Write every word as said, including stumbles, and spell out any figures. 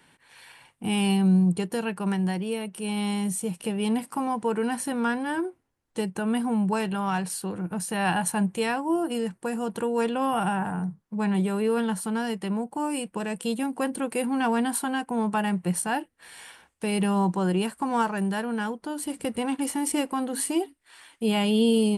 Em, yo te recomendaría que si es que vienes como por una semana, te tomes un vuelo al sur, o sea, a Santiago y después otro vuelo a, bueno, yo vivo en la zona de Temuco y por aquí yo encuentro que es una buena zona como para empezar, pero podrías como arrendar un auto si es que tienes licencia de conducir y ahí